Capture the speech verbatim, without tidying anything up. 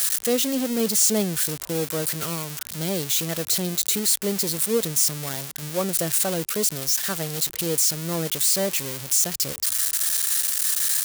Virginie had made a sling for the poor broken arm. Nay, she had obtained two splinters of wood in some way, and one of their fellow prisoners, having, it appeared, some knowledge of surgery, had set it.